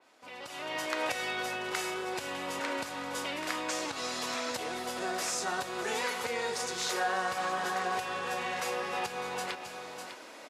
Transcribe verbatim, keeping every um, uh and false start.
sun refused to shine.